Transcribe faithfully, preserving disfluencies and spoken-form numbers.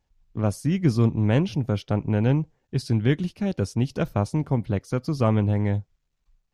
Was Sie gesunden Menschenverstand nennen, ist in Wirklichkeit das Nichterfassen komplexer Zusammenhänge.